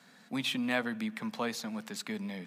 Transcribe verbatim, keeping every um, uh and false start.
We should never be complacent with this good news.